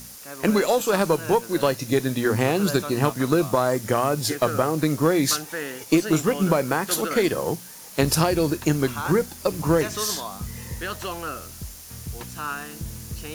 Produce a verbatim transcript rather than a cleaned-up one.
And we also have a book we'd like to get into your hands that can help you live by God's abounding grace. It was written by Max Lucado, entitled In the Grip of Grace.